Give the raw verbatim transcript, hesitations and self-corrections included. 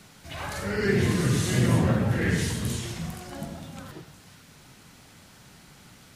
Cristo, Senhor Cristo.